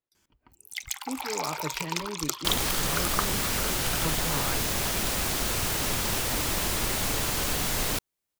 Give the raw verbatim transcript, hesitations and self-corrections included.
He grew up attending the East Western Church of God.